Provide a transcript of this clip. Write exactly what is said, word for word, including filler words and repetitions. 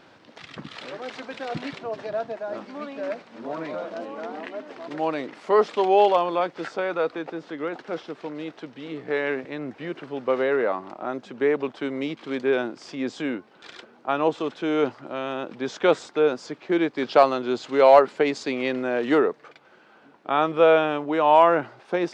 Good morning. Good morning. First of all, I would like to say that it is a great pleasure for me to be here in beautiful Bavaria and to be able to meet with the C S U and also to uh, discuss the security challenges we are facing in uh, Europe. And uh, we are facing